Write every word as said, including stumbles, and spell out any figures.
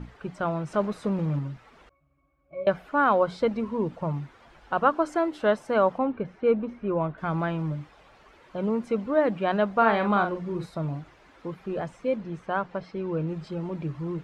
kita wɔn nsa bosom ne mu. Ɛyɛ fa a wɔhyɛ de huru kɔm. Abakɔsɛm kyerɛ sɛ ɔkɔm kɛseɛ bi sii wɔn kraman mu. Ɛno nti bere aduane baa ɛma no huru so no, ofiri aseɛ di saa afahyɛ yi wɔ anigye mu de huru